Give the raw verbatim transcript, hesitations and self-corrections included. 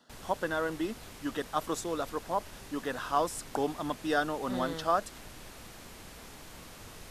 pop and R and B, you get Afro soul, Afro pop, you get house, Gqom, Amapiano on mm. one chart.